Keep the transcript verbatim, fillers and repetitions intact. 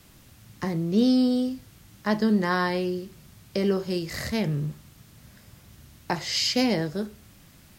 אני אדוני אלוהיכם, אשר